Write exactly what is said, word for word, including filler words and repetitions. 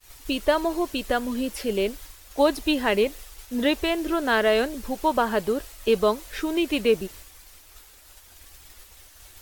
পিতামহ পিতামহী ছিলেন কোচবিহারের নৃপেন্দ্র নারায়ণ ভূপ বাহাদুর এবং সুনীতি দেবী।